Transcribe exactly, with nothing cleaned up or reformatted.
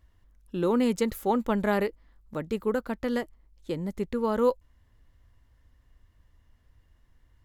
Loan agent phone பண்றாரு, வட்டி கூட கட்டல, என்ன திட்டுவாரோ?